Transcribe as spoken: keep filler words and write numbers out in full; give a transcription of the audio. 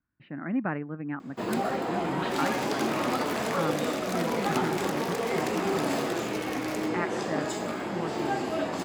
or anybody living out in the country really is isolated. Um, and access for the